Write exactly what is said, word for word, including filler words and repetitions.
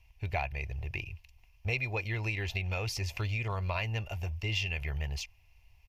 who God made them to be. Maybe what your leaders need most is for you to remind them of the vision of your ministry.